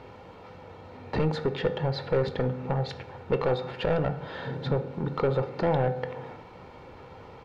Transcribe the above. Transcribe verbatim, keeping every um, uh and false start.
things which it has faced in the past because of China. So because of that,